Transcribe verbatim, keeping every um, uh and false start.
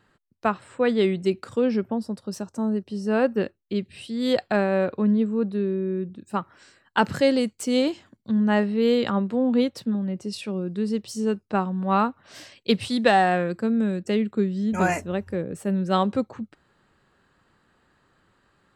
Parfois, il y a eu des creux, je pense, entre certains épisodes et puis, heu, au niveau de de enfin, après l'été, on avait un bon rythme, on était sur, heu, deux épisodes par mois et puis, bah, heu, comme, heu, tu as eu le covid, Ouais. c'est vrai que ça nous a un peu coup